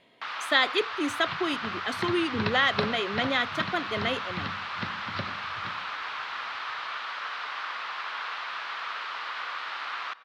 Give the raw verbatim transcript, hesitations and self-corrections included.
sa ƴetti sappo e ɗiɗi a sowi ɗum laaɓi nayi maña capanɗe nayi e nayi